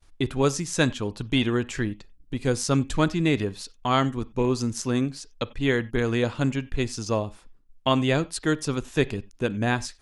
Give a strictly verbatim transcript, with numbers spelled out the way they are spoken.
It was essential to beat a retreat, because some twenty natives, armed with bows and slings, appeared barely a hundred paces off. On the outskirts of a thicket that masked